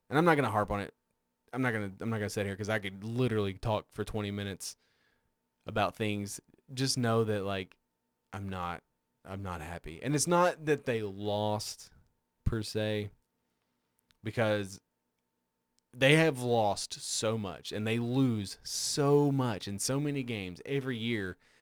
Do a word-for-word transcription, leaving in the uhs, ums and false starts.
and I'm not gonna harp on it. I'm not gonna I'm not gonna sit here because I could literally talk for twenty minutes about things. Just know that like I'm not I'm not happy, and it's not that they lost per se, because they have lost so much, and they lose so much in so many games every year